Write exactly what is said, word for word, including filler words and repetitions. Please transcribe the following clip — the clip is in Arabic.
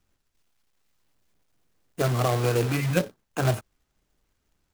يا نهار ابيض البيت ده انا